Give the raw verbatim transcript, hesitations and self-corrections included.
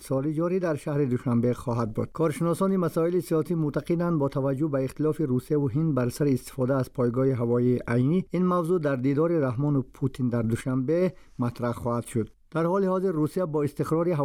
سال جاری در شهر دوشنبه خواهد بود. کارشناسان مسائل سیاسی معتقدند با توجه به اختلاف روسیه و هند بر سر استفاده از پایگاه هوایی عینی، این موضوع در دیدار رحمان و پوتین در دوشنبه مطرح خواهد شد. در حال حاضر روسیه با استقرار